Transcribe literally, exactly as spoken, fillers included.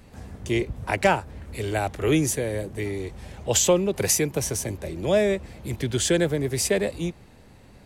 que acá, en la provincia de, de Osorno, trescientas sesenta y nueve instituciones beneficiarias y